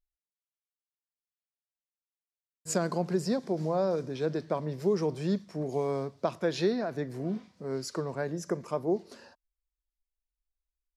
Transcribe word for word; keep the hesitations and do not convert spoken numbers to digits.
C'est un grand plaisir pour moi déjà d'être parmi vous aujourd'hui pour euh, partager avec vous euh, ce que l'on réalise comme travaux.